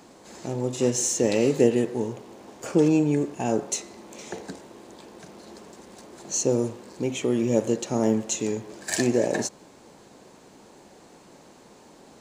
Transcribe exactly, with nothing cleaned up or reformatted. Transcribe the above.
I will just say that it will clean you out. So make sure you have the time to do that.